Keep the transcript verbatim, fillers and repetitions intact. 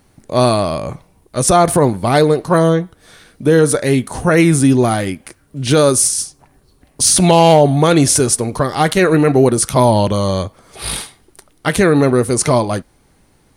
uh, aside from violent crime, there's a crazy, like, just small money system crime. I can't remember what it's called. Uh, I can't remember if it's called, like,